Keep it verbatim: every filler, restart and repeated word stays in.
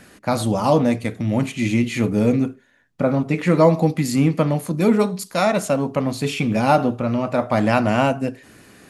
casual, né? Que é com um monte de gente jogando, pra não ter que jogar um compzinho, pra não foder o jogo dos caras, sabe? Ou pra não ser xingado, ou pra não atrapalhar nada.